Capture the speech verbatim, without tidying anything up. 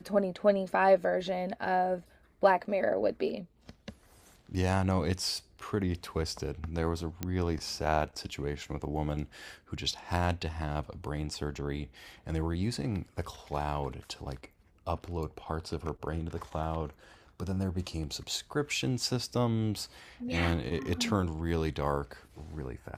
twenty twenty-five version of Black Mirror would be. Yeah, no, it's pretty twisted. There was a really sad situation with a woman who just had to have a brain surgery, and they were using the cloud to like upload parts of her brain to the cloud, but then there became subscription systems, yeah. and it, it turned really dark really fast.